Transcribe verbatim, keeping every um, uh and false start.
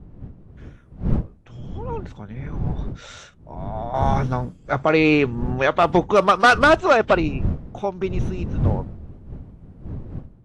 どうなんですかね。ああ、なん、やっぱり、やっぱ僕は、ま、ま、まずはやっぱり、コンビニスイーツの